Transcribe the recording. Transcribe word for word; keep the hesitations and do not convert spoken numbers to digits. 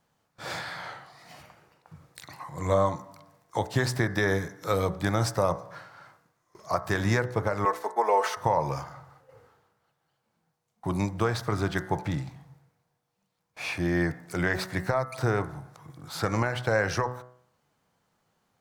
la o chestie de, uh, din ăsta atelier pe care l-au făcut la o școală cu doisprezece copii. Și le-a explicat, uh, se numește aia joc